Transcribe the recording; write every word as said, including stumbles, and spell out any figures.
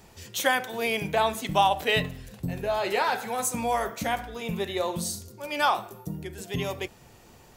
trampoline bouncy ball pit. And uh, yeah, if you want some more trampoline videos, let me know. Give this video a big